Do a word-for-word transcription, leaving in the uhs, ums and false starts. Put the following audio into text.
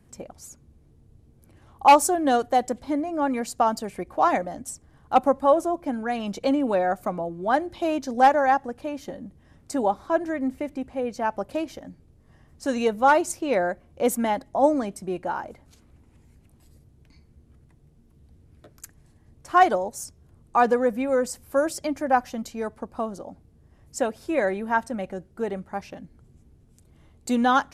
tails. Also note that depending on your sponsor's requirements, a proposal can range anywhere from a one-page letter application to a one hundred fifty page application. So the advice here is meant only to be a guide. Titles are the reviewer's first introduction to your proposal. So here you have to make a good impression. Do not